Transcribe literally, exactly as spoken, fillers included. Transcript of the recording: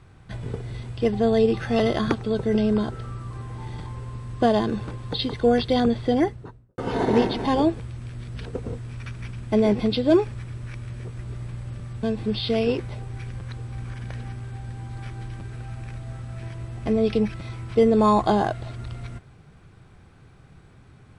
give the lady credit. I'll have to look her name up. But um, she scores down the center of each petal and then pinches them on some shape. And then you can bend them all up.